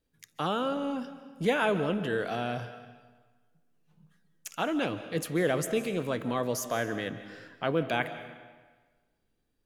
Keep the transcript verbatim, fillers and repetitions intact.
Uh, yeah, I wonder. Uh, I don't know. It's weird. I was thinking of like Marvel Spider-Man. I went back